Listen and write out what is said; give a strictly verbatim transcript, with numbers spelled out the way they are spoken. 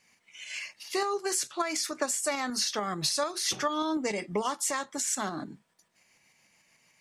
Fill this place with a sandstorm so strong that it blots out the sun.